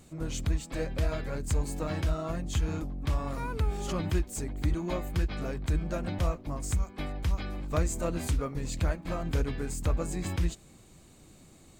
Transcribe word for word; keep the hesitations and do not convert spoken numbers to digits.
Mir spricht der Ehrgeiz aus deiner Einschip, Mann. Schon witzig, wie du auf Mitleid in deinem Park machst. Weißt alles über mich, kein Plan, wer du bist, aber siehst mich